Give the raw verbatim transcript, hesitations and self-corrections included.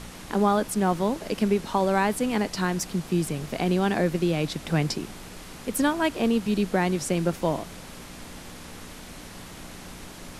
And while it's novel, it can be polarising and at times confusing for anyone over the age of twenty. It's not like any beauty brand you've seen before.